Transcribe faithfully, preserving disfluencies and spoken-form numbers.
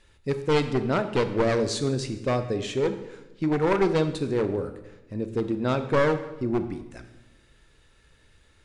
If they did not get well as soon as he thought they should, he would order them to their work, and if they did not go, he would beat them.